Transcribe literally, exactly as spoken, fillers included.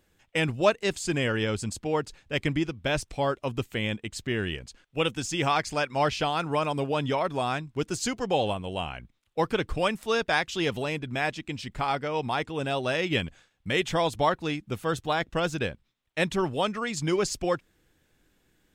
and what-if scenarios in sports that can be the best part of the fan experience. What if the Seahawks let Marshawn run on the one-yard line with the Super Bowl on the line? Or could a coin flip actually have landed Magic in Chicago, Michael in L A, and made Charles Barkley the first black president? Enter Wondery's newest sport